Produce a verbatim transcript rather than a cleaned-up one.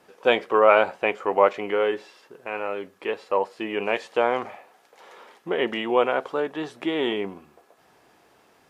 Thanks, Bariah. Thanks for watching, guys. And I guess I'll see you next time. Maybe when I play this game.